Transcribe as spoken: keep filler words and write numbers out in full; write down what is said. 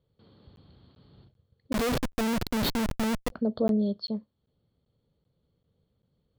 десять самых смешных масок на планете